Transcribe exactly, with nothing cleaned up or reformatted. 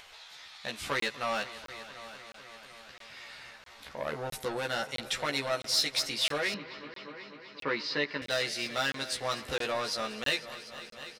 and free at nine. Corey Wolf the winner in twenty-one sixty-three. Three second Daisy Moments, one third Eyes on Meg.